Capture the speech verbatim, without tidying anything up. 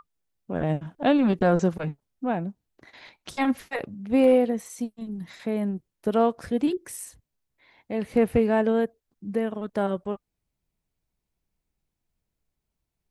Bueno, el invitado se fue. Bueno. ¿Quién fue Vercingetorix, el jefe galo de- derrotado por